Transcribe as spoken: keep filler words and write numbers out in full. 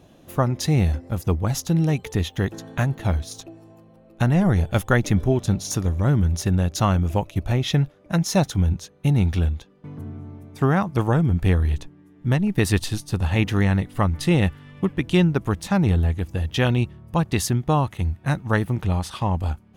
frontier of the Western Lake District and coast, an area of great importance to the Romans in their time of occupation and settlement in England. Throughout the Roman period, many visitors to the Hadrianic frontier would begin the Britannia leg of their journey by disembarking at Ravenglass Harbour,